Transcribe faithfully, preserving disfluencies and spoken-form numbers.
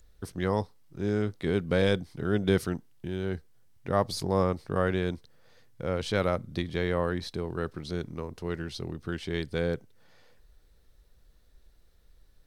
from y'all. Yeah, good, bad, or indifferent. Yeah, drop us a line right in. Uh, shout out to D J R. He's still representing on Twitter, so we appreciate that.